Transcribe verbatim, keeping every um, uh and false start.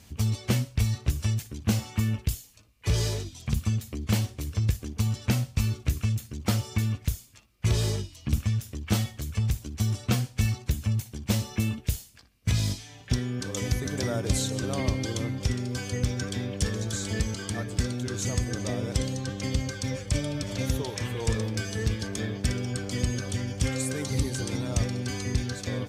About it so long, you know. Just had to do something about it. I thought, thought, um, you know, just thinking isn't enough. So